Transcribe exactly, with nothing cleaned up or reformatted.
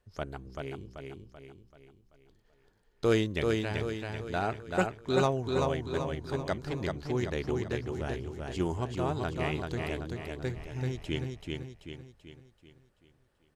và nằm và nằm và nằm và nằm và nằm. Tôi nhận tôi ra, ra đã, đã rất lâu rồi mình không cảm thấy niềm vui đầy đủ đầy đủ vậy. Dù hôm đó là ngày tôi nhận tôi nhận tôi hay chuyện chuyện chuyện chuyện